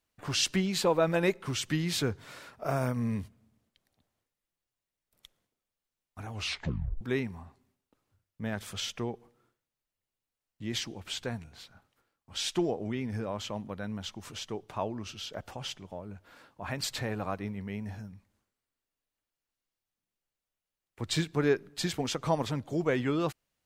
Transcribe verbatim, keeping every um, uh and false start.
kunne spise, og hvad man ikke kunne spise. Um, og der var store problemer med at forstå Jesu opstandelse. Og stor uenighed også om, hvordan man skulle forstå Paulus' apostelrolle og hans taleret ind i menigheden. På, tids, på det tidspunkt så kommer der sådan en gruppe af jøder